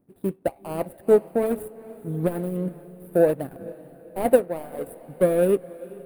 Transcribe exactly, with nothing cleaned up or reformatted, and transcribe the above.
to keep the obstacle course running for them. Otherwise, they